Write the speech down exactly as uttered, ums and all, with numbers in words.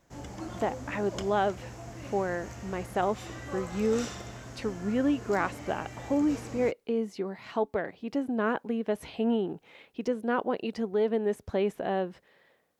that I would love for myself, for you, to really grasp that. Holy Spirit is your helper. He does not leave us hanging. He does not want you to live in this place of